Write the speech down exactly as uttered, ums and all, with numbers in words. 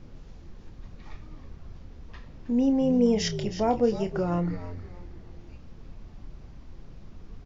мимимишки баба яга